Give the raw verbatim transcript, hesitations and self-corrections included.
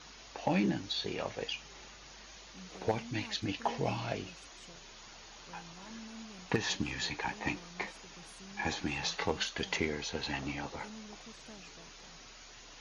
poignancy of it. What makes me cry? This music, I think, has me as close to tears as any other.